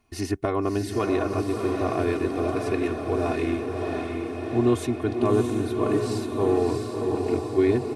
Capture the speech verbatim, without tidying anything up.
Si se paga una mensualidad, haz de cuenta, a ver, en dólares serían por ahí unos cincuenta dólares mensuales, o, o lo pueden.